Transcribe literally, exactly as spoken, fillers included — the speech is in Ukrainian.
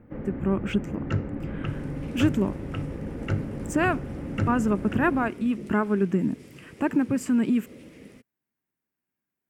Про житло. Житло – це базова потреба і право людини. Так написано і в